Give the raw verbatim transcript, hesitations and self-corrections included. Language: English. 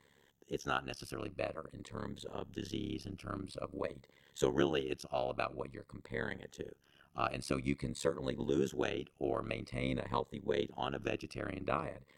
it's not necessarily better in terms of disease, in terms of weight. So really, it's all about what you're comparing it to. Uh, and so you can certainly lose weight or maintain a healthy weight on a vegetarian diet.